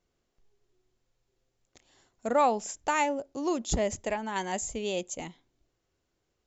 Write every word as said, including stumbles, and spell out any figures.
ролл стайл лучшая страна на свете